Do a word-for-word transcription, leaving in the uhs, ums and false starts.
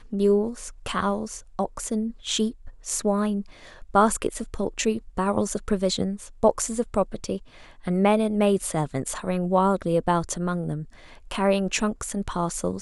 mules, cows, oxen, sheep, swine, baskets of poultry, barrels of provisions, boxes of property, and men and maidservants hurrying wildly about among them, carrying trunks and parcels,